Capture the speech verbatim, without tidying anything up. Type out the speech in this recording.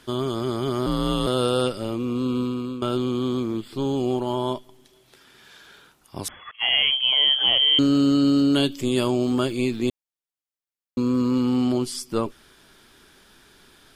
منثورا الجنة يومئذ مستقر